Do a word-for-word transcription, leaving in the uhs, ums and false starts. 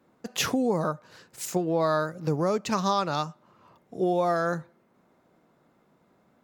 a tour for the Road to Hana or